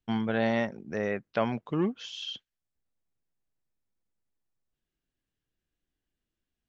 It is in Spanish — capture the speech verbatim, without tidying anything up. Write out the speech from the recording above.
nombre de Tom Cruise.